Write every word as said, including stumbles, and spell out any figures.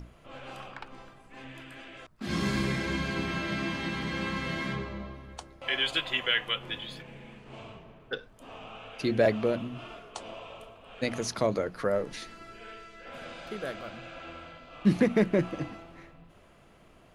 Hey, there's the teabag button. Did you see? Teabag button. I think that's called a crouch. Teabag button.